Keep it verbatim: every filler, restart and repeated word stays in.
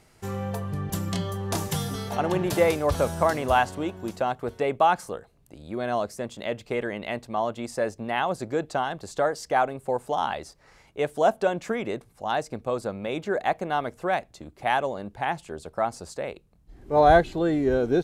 On a windy day north of Kearney last week, we talked with Dave Boxler. The U N L Extension educator in entomology says now is a good time to start scouting for flies. If left untreated, flies can pose a major economic threat to cattle and pastures across the state. Well, actually, uh, this